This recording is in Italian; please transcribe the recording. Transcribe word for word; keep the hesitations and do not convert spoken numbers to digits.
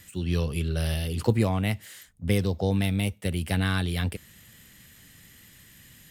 studio il, il copione, vedo come mettere i canali anche